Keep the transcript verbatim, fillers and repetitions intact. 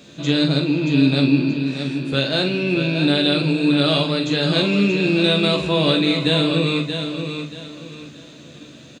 جهنم فأن له نار جهنم خالدا